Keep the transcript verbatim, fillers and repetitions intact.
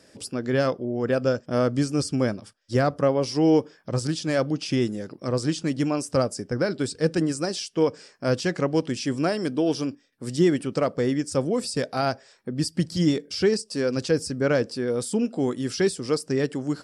собственно говоря, у ряда э, бизнесменов. Я провожу различные обучения, различные демонстрации и так далее. То есть это не значит, что э, человек, работающий в найме, должен в девять утра появиться в офисе, а без пяти-шесть начать собирать сумку и в шесть уже стоять у выхода.